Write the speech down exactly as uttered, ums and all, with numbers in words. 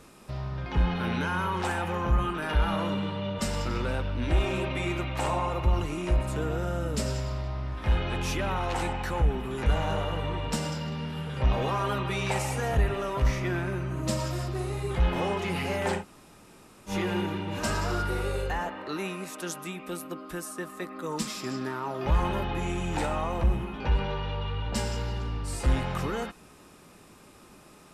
And I'll never run out, so let me be the portable heater that y'all get cold without. I wanna be a setting lotion, hold your hair at least as deep as the Pacific Ocean. I wanna be your secret